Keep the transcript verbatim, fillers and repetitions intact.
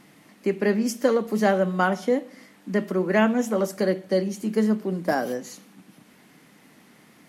Té prevista la posada en marxa de programes de les característiques apuntades.